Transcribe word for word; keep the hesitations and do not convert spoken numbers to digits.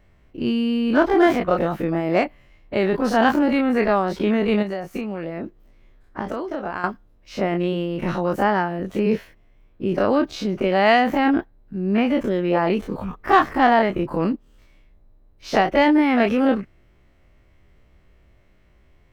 היא לא תומכת בגרפים האלה, וכמו שאנחנו יודעים את זה, גם המשקיעים יודעים את זה, שימו לב. הטעות הבאה שאני ככה רוצה להציף, היא טעות שתראה לכם מגה טריוויאלית וכל כך קלה לתיקון, שאתם מגיעים